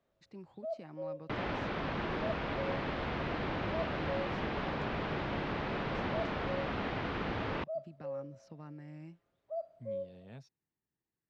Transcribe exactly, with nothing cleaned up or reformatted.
tým chutiam, lebo to vybalansované. Nie.